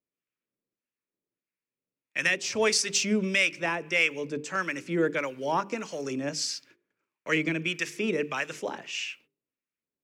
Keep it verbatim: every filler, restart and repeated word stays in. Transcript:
And that choice that you make that day will determine if you are going to walk in holiness or you're going to be defeated by the flesh.